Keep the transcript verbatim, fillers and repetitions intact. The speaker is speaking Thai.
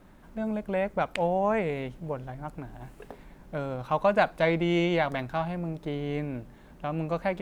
เรื่องเล็กๆแบบโอ้ยบ่นอะไรมากหนาเออเขาก็แบบใจดีอยากแบ่งข้าวให้มึงกินแล้วมึงก็แค่